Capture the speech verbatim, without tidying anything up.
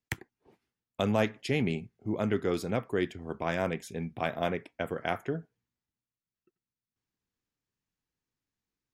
Unlike Jamie, who undergoes an upgrade to her bionics in Bionic Ever After?